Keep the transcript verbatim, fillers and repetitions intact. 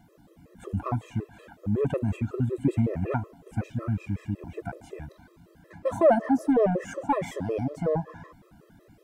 说怕是没有照你许可的罪行原谅，在实际上是是有些胆怯。那后来他做书画史的研究，